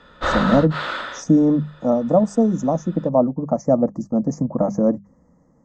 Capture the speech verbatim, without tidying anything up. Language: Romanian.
să merg și uh, vreau să îți las și câteva lucruri ca și avertismente și încurajări